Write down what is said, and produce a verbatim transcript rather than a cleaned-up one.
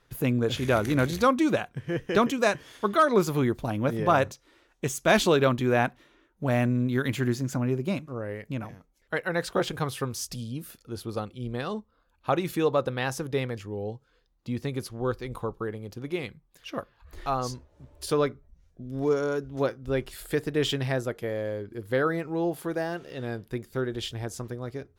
thing that she does. You know, just don't do that. Don't do that regardless of who you're playing with, yeah. but especially don't do that when you're introducing somebody to the game. Right. You know. Yeah. All right, our next question comes from Steve. This was on email. How do you feel about the massive damage rule? Do you think it's worth incorporating into the game? Sure. Um, so like what, what like fifth edition has like a, a variant rule for that, and I think third edition has something like it.